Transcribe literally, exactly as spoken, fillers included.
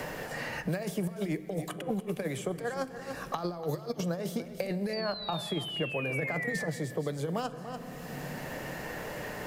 να έχει βάλει οκτώ γκολ περισσότερα, αλλά ο Γάλλος να έχει εννέα assist πιο πολλές. δεκατρείς assist στον Μπεντζεμά.